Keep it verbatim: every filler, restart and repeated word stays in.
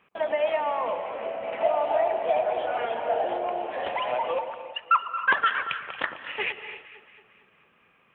没有，我们这里还有。